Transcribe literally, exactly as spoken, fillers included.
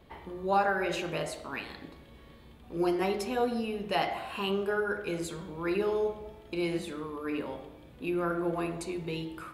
Water is your best friend. When they tell you that hunger is real, it is real. You are going to be